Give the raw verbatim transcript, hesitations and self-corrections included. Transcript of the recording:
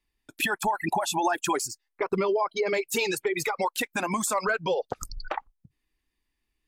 Pure torque and questionable life choices. Got the Milwaukee M eighteen. This baby's got more kick than a moose on Red Bull.